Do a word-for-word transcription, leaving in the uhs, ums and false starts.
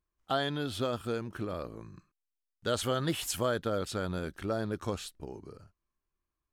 Eine Sache im Klaren. Das war nichts weiter als eine kleine Kostprobe.